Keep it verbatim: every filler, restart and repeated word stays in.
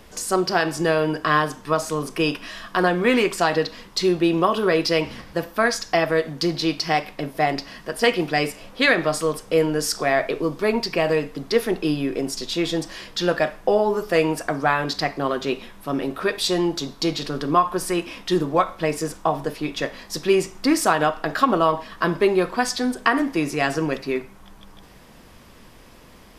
sometimes known as Brussels Geek, and I'm really excited to be moderating the first ever Digitech event that's taking place here in Brussels in the Square. It will bring together the different E U institutions to look at all the things around technology, from encryption to digital democracy to the workplaces of the future. So please do sign up and come along and bring your questions and enthusiasm with you.